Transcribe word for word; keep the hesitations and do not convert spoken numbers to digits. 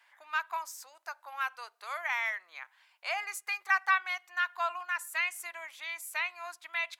com uma consulta com a doutor Hérnia. Eles têm tratamento na coluna sem cirurgia e sem uso de medicamento.